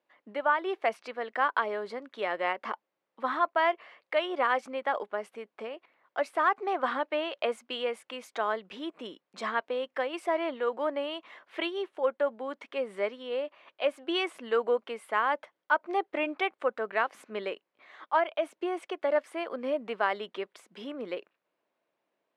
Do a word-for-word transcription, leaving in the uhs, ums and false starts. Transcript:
Diwali festival का आयोजन किया गया था। वहाँ पर कई राजनेता उपस्थित थे और साथ में वहाँ पे एस बी एस की स्टॉल भी थी, जहाँ पे कई सारे लोगों ने फ्री फोटो बूथ के ज़रिए एस बी एस लोगों के साथ अपने प्रिंटेड फोटोग्राफ्स मिले और एस बी एस की तरफ से उन्हें दिवाली गिफ्ट्स भी मिले।